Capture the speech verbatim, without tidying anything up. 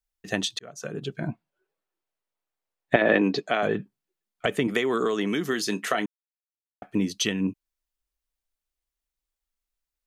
attention to outside of Japan. And uh, I think they were early movers in trying Japanese gin.